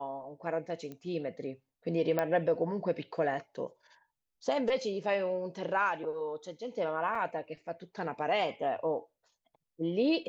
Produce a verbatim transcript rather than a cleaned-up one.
un quaranta centimetri, quindi rimarrebbe comunque piccoletto. Se invece gli fai un terrario, c'è gente malata che fa tutta una parete, o lì